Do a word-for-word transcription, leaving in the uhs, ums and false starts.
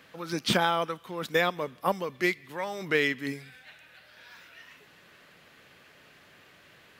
I was a child, of course. Now I'm a, I'm a big grown baby.